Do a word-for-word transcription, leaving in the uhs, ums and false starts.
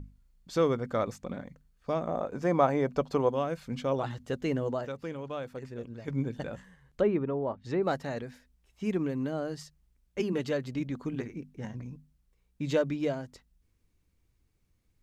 بسبب الذكاء الاصطناعي. فزي ما هي بتقتل وظائف إن شاء الله تعطينا وظائف تعطينا وظائف بإذن الله. طيب نواف، زي ما تعرف كثير من الناس أي مجال جديد يكون له يعني إيجابيات